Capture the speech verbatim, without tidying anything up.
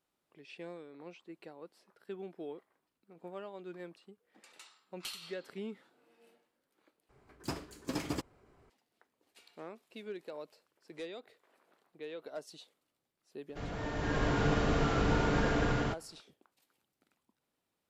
Les chiens euh, mangent des carottes, c'est très bon pour eux. Donc on va leur en donner un petit, en petite gâterie. Hein? Qui veut les carottes? C'est Gaïoc? Gaïoc, ah si, c'est bien. Ah si.